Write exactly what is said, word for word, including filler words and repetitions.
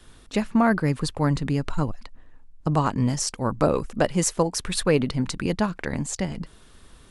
Jeff Margrave was born to be a poet, a botanist, or both, but his folks persuaded him to be a doctor instead.